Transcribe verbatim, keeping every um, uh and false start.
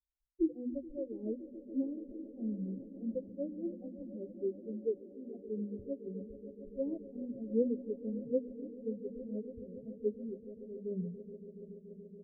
The end of her life, now finally, and the closing of the houses in which she had been imprisoned, brought on a rheumatism which acted the character of the youth of her womb.